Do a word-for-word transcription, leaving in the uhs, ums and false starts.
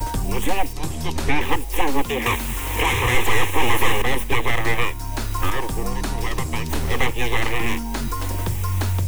मुझे आपकी बेहद चाहती है। क्या हमेशा आपको नजरअंदाज किया जा रहा है और जिंदगी को ज्यादा पैसे पैदा किए जा रहे हैं।